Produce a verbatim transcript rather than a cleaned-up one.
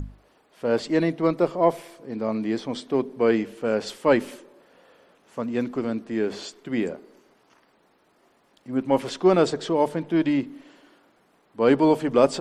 vers eenentwintig af, en dan lees ons tot by vers vyf van eerste Korintiërs twee. Jy moet maar verskoon as ek so af en toe die Bybel of die bladsy